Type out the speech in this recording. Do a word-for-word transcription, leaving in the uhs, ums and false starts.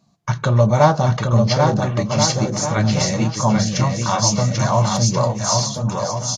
Ha collaborato anche con celebri registi stranieri come John Huston e Orson Welles.